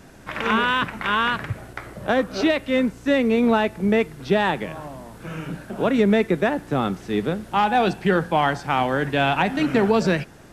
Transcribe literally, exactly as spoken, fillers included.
A chicken singing like Mick Jagger. What do you make of that, Tom Seaver? Ah, uh, that was pure farce, Howard. Uh, I think there was a